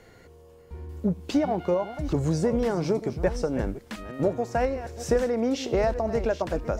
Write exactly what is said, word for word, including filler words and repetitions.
Ou pire encore, que vous aimiez un jeu que personne n'aime. Mon conseil, serrez les miches et attendez que la tempête passe.